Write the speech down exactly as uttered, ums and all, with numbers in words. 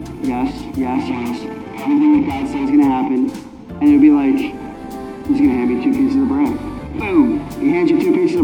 yes, yes, yes, everything that God says is going to happen. And it'll be like, he's going to hand me two pieces of bread. Boom! He hands you two pieces of